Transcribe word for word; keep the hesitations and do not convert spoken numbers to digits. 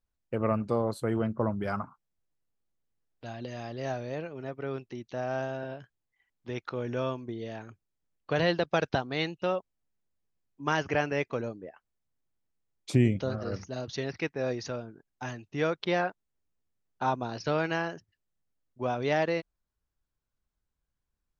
De pronto soy buen colombiano. Dale, dale, a ver, una preguntita de Colombia. ¿Cuál es el departamento más grande de Colombia? Sí, a ver. Entonces, las opciones que te doy son Antioquia, Amazonas, Guaviare.